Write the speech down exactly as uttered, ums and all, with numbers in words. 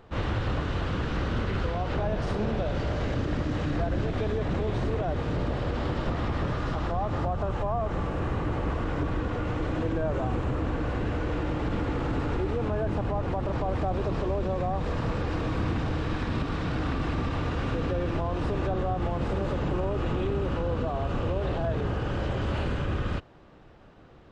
एक सुंदर गर्मी के लिए खूबसूरत अमौक वाटर पार्क मिलेगा। ये मजा छपाक वाटर पार्क का अभी तो क्लोज होगा क्योंकि अभी मानसून चल रहा है, मानसून में तो क्लोज ही होगा, क्लोज है ही।